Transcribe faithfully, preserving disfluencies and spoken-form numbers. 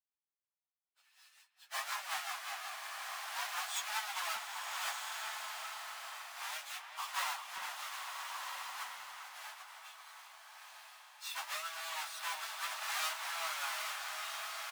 집안에서